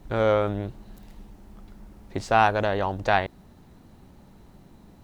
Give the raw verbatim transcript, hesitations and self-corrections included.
เอ่อพิซซ่าก็ได้ยอมใจ